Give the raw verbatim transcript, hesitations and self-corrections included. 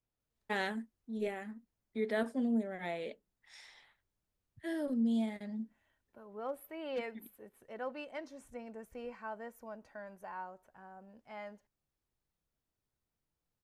Yeah, yeah, you're definitely right. Oh man. But we'll see. It's it's it'll be interesting to see how this one turns out. Um, and